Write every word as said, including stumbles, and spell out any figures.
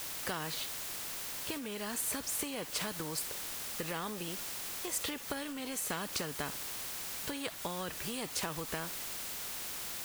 काश कि मेरा सबसे अच्छा दोस्त राम भी इस ट्रिप पर मेरे साथ चलता तो ये और भी अच्छा होता।